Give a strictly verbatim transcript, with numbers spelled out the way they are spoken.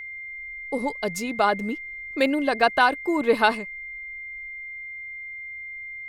ਉਹ ਅਜੀਬ ਆਦਮੀ ਮੈਨੂੰ ਲਗਾਤਾਰ ਘੂਰ ਰਿਹਾ ਹੈ।